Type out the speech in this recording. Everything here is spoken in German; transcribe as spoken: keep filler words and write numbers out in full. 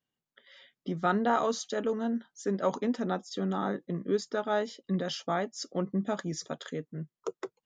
Die Wanderausstellungen sind auch international in Österreich, in der Schweiz und in Paris vertreten.